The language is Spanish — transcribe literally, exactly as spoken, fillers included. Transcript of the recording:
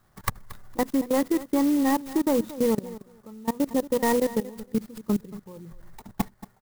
Las iglesias tienen ábside y girola, con naves laterales de dos pisos con triforio.